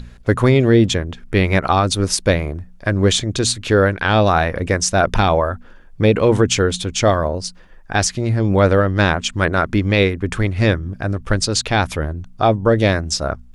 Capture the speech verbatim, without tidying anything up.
The Queen Regent, being at odds with Spain and wishing to secure an ally against that power, made overtures to Charles, asking him whether a match might not be made between him and the Princess Catherine of Braganza.